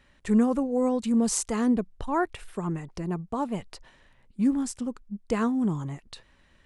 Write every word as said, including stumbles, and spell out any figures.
To know the world, you must stand apart from it and above it. You must look down on it.